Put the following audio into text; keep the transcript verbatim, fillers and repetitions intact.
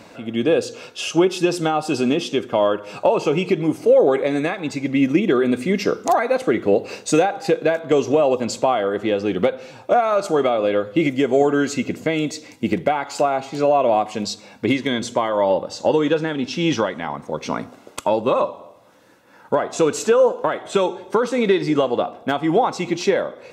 He could do this. Switch this mouse's initiative card. Oh, so he could move forward, and then that means he could be leader in the future. All right, that's pretty cool. So that that goes well with Inspire if he has leader. But uh, let's worry about it later. He could give orders. He could feint. He could backslash. He's a lot of options, but he's going to inspire all of us. Although he doesn't have any cheese right now, unfortunately. Although, right, so it's still, all right, so first thing he did is he leveled up. Now, if he wants, he could share.